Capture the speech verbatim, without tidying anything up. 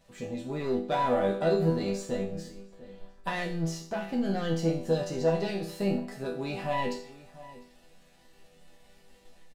his wheelbarrow over these things. And back in the nineteen thirties, I don't think that we had